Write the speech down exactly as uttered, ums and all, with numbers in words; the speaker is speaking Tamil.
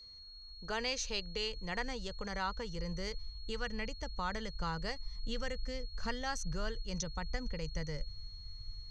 கணேஷ் ஹெக்டே நடன இயக்குனராக இருந்து இவர் நடித்த பாடலுக்காக இவருக்கு 'கல்லாஸ் கேர்ள்' என்ற பட்டம் கிடைத்தது.